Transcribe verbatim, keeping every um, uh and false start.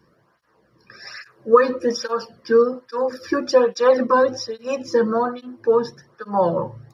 Wait with those two, two future jailbirds, read the Morning Post tomorrow.